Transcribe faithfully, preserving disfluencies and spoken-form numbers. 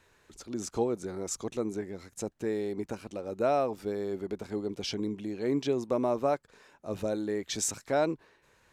צריך לזכור את זה, סקוטלנד זה ככה קצת מתחת לרדאר, ובטח היו גם את השנים בלי ריינג'רס במאבק, אבל כששחקן